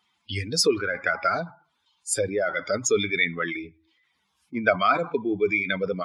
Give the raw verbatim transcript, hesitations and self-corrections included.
என்ன சொல்கிறாய் தாத்தா? சரியாகத்தான் சொல்லுகிறேன் வள்ளி. இந்த மாரப்ப பூபதி நமது